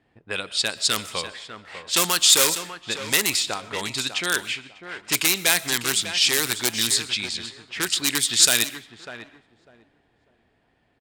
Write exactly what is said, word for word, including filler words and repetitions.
that upset some folks. So much so that many stopped going to the church. To gain back members and share the good news of Jesus, church leaders decided